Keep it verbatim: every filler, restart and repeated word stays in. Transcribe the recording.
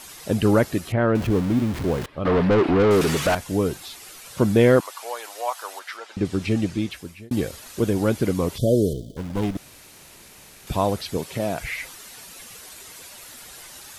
and directed Karen to a meeting point on a remote road in the backwoods. From there, McCoy and Walker were driven to Virginia Beach, Virginia, where they rented a motel room and loaded Pollocksville cash.